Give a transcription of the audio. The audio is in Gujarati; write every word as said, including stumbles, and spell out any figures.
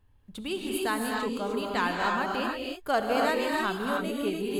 વ્યાજબી હિસ્સાની ચૂકવણી ટાળવા માટે કરવેરાની ખામીઓને કેવી